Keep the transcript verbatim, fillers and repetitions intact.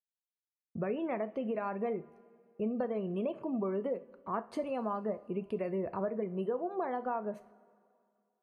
வழி நடத்துகிறார்கள் என்பதை நினைக்கும் பொழுது ஆச்சரியமாக இருக்கிறது. அவர்கள் மிகவும் அழகாக